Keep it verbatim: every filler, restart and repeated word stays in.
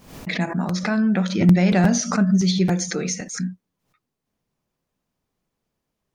Knappen Ausgang, doch die Invaders konnten sich jeweils durchsetzen.